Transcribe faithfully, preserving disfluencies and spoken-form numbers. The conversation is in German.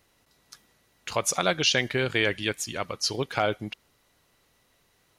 Trotz aller Geschenke reagiert sie aber zurückhaltend.